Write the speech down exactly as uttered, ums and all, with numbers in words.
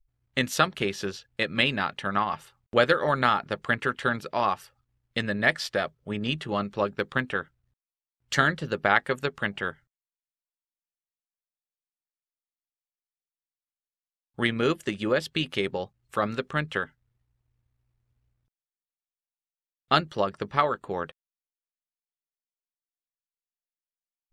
In some cases, it may not turn off. Whether or not the printer turns off, in the next step we need to unplug the printer. Turn to the back of the printer. Remove the U S B cable from the printer. Unplug the power cord.